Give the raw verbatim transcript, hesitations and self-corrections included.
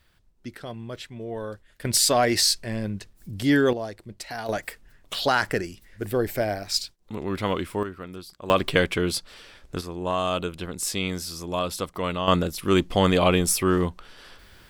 become much more concise and gear-like, metallic, clackety, but very fast. What we were talking about before, there's a lot of characters, there's a lot of different scenes, there's a lot of stuff going on that's really pulling the audience through.